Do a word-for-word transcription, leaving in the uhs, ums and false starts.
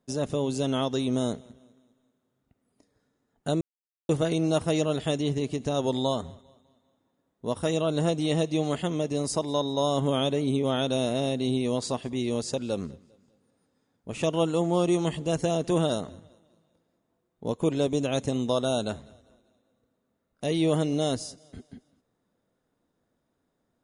فوزا عظيما. أما فإن خير الحديث كتاب الله، وخير الهدي هدي محمد صلى الله عليه وعلى آله وصحبه وسلم، وشر الأمور محدثاتها، وكل بدعة ضلالة. أيها الناس،